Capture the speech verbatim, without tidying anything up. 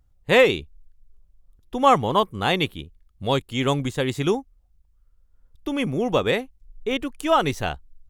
হেই, তোমাৰ মনত নাই নেকি মই কি ৰং বিচাৰিছিলোঁ? তুমি মোৰ বাবে এইটো কিয় আনিছা?